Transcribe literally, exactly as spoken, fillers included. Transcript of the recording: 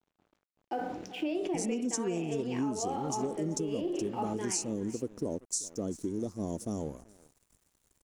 His Mediterranean musings were interrupted by the sound of a clock striking the half hour.